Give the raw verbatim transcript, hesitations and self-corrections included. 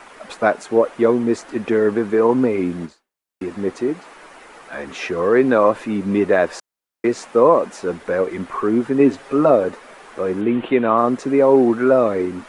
Perhaps that's what young Mister d'Urberville means, he admitted. And sure enough, he mid have serious thoughts about improving his blood by linking on to the old line.